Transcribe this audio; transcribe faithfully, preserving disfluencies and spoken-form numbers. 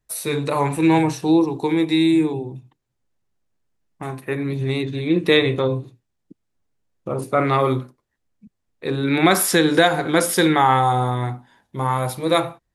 بس ده هو المفروض إن هو مشهور وكوميدي و أحمد حلمي هنيدي مين تاني طب؟ طب استنى هقول. الممثل ده مثل مع مع اسمه ده